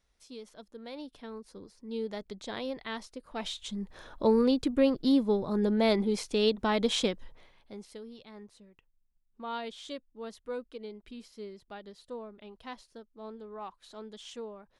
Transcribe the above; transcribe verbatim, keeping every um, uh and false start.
Lucilius of the many councils knew that the giant asked a question only to bring evil on the men who stayed by the ship, and so he answered, "My ship was broken in pieces by the storm and cast up on the rocks on the shore,